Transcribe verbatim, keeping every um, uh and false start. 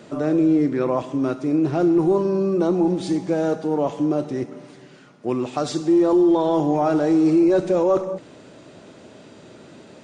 دني برحمة هل هن ممسكات رحمته قل حسبي الله عليه يتوكل